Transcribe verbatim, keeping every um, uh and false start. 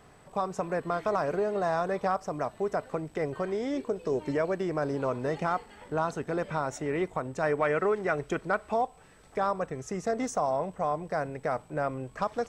ความสำเร็จมาก็หลายเรื่องแล้วนะครับสำหรับผู้จัดคนเก่งคนนี้คุณตู่ปิยวดีมารีนนท์นะครับล่าสุดก็เลยพาซีรีส์ขวัญใจวัยรุ่นอย่างจุดนัดพบก้าวมาถึงซีซั่นที่สองพร้อมกันกับนำทัพนัก